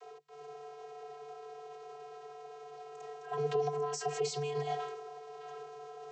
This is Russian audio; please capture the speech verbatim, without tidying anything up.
Антон Власов измены.